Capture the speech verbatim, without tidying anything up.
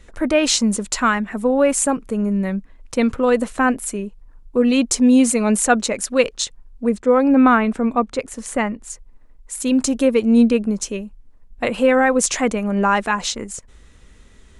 Predations of time have always something in them to employ the fancy, or lead to musing on subjects which, withdrawing the mind from objects of sense, seem to give it new dignity. But here I was treading on live ashes.